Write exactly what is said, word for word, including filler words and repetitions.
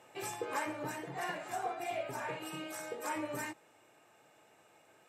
हनुमंत शोभे पायी हनुमंत